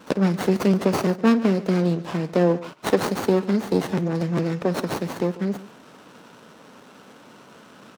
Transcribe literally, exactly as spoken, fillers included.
還是正值有關閉大連排道熟食小販市場和另外兩個熟食小販